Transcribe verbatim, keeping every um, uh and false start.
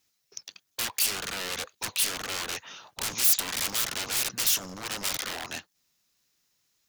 Oh che orrore, oh che orrore, ho visto un ramarro verde su un muro marrone.